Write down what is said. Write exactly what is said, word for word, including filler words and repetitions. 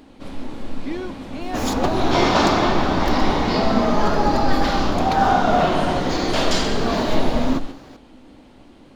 You can't.